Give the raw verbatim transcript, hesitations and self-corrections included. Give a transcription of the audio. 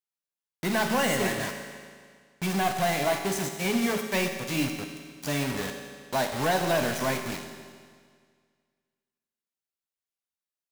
He's not playing right now. He's not playing. Like, this is in your face Jesus saying this. Like, red letters right here.